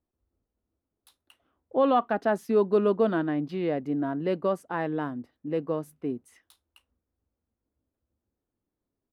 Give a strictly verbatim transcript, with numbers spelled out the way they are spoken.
Ụlọ kachasị ogologo na Naịjirịa dị na Lagos Island, Lagos State.